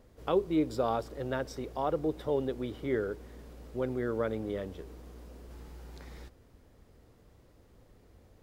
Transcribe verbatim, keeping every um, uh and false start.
out the exhaust, and that's the audible tone that we hear when we are running the engine.